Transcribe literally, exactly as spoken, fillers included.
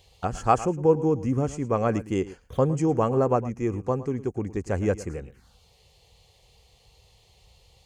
আর শাসকবর্গ দ্বিভাষী বাঙালিকে খঞ্জ বাংলাবাদীতে রূপান্তরিত করিতে চাহিয়াছিলেন।